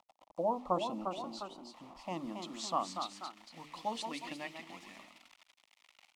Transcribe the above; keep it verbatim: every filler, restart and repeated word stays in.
Four persons, companions or sons, were closely connected with him.